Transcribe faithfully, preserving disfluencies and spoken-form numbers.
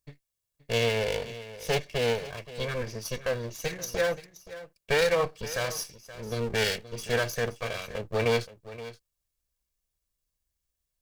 Eh, sé que aquí no necesitas licencia, pero quizás donde quisiera hacer para los vuelos